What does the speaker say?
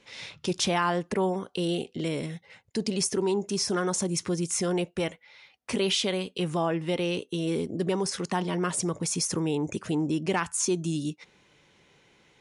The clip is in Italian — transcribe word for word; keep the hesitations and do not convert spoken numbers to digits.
che c'è altro e le, tutti gli strumenti sono a nostra disposizione per crescere, evolvere, e dobbiamo sfruttarli al massimo questi strumenti. Quindi grazie di